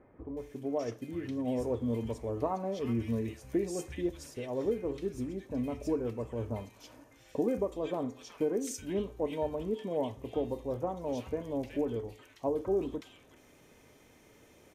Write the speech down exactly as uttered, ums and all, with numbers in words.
Тому що бувають різного розміру баклажани, різної стиглості, але ви завжди дивіться на колір баклажану. Коли баклажан сирий, він одноманітного такого баклажанного темного кольору. Але коли